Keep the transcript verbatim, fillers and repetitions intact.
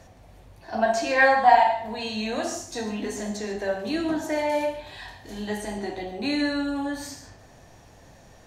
a material that we use to listen to the music, listen to the news,